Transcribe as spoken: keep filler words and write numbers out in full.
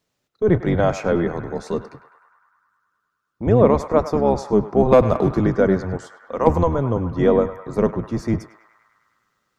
ktorý prinášajú jeho dôsledky. Mill rozpracoval svoj pohľad na utilitarizmus v rovnomennom diele z roku tisíc